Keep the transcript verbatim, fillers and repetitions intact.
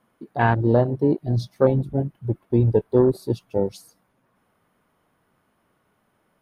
and lengthy estrangement between the two sisters.